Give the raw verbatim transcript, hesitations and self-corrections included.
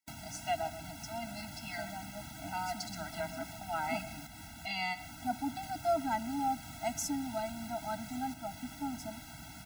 Instead of, it's only moved here uh, to Georgia for Hawaii. And now putting with the value of X and Y in the original profit function,